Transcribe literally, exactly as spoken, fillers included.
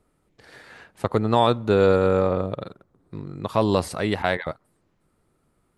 فكنا نقعد آه، نخلص اي حاجه بقى.